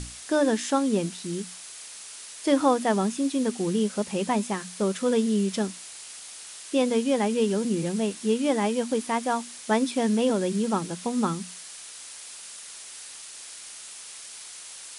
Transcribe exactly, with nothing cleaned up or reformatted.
割了双眼皮。最后在王新军的鼓励和陪伴下，走出了抑郁症，变得越来越有女人味，也越来越会撒娇，完全没有了以往的锋芒。